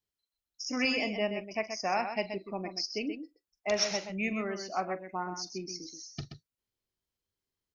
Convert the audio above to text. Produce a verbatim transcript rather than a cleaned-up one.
Three endemic taxa had become extinct, as had numerous other plant species.